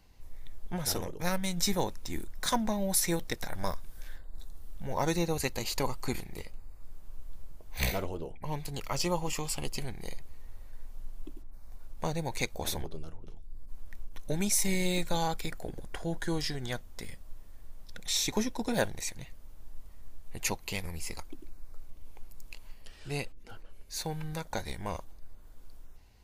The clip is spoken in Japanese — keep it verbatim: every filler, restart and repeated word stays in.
まあそのラーメン二郎っていう看板を背負ってたら、まあもうある程度絶対人が来るんで。なるほど。まあ、本当に味は保証されてるんで。まあでも結構その、なるほど。お店が結構もう東京中にあって、よんじゅう、ごじゅっこぐらいあるんですよね。直系の店が。で、その中でまあ、